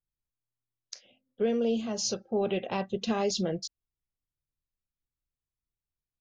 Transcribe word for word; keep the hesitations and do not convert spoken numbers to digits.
Brimley has supported advertisements